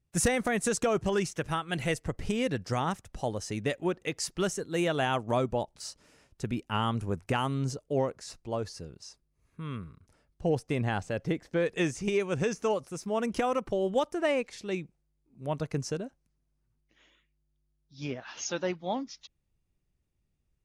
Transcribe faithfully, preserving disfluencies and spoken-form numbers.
The San Francisco Police Department has prepared a draft policy that would explicitly allow robots to be armed with guns or explosives. Hmm. Paul Stenhouse, our tech expert, is here with his thoughts this morning. Kia ora, Paul. What do they actually want to consider? Yeah, so they want